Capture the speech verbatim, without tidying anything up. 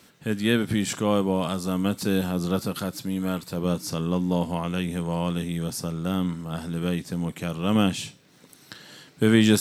هدیه به پیشگاه با عظمت حضرت ختمی مرتبت صلی الله علیه و آله و سلم، اهل بیت مکرمش، به ویژه